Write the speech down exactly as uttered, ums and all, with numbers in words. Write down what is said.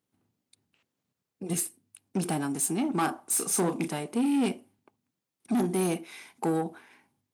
です。みたいなんですね。まあ、そそうみたいで、なんで、こう